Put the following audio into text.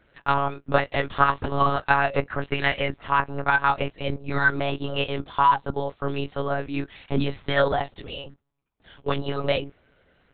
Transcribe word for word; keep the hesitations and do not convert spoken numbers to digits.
Um, but impossible, uh, Christina is talking about how it's in you're making it impossible for me to love you, and you still left me. When you make